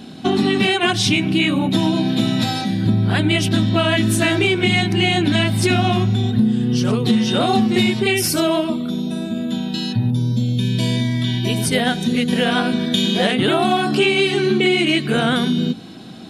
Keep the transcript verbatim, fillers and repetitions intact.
Две морщинки у губ, а между пальцами медленно тек желтый-желтый песок. Летят ветра далеким берегам,